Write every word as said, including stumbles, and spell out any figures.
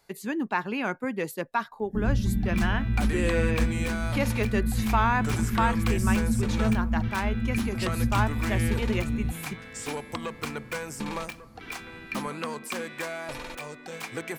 tu veux nous parler un peu de ce parcours-là, justement, de qu'est-ce que tu as dû faire pour faire ces mind switch-là dans ta tête? Qu'est-ce que tu as dû faire pour t'assurer de rester discipliné?